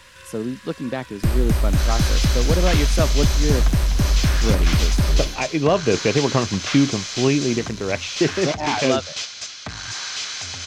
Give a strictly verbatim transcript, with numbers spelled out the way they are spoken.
So looking back, it was a really fun process. But what about yourself? What's your threading history? So I love this. I think we're coming from two completely different directions. Yeah, I love it.